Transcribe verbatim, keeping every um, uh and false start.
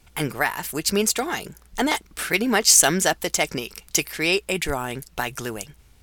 and graph, which means drawing. And that pretty much sums up the technique to create a drawing by gluing.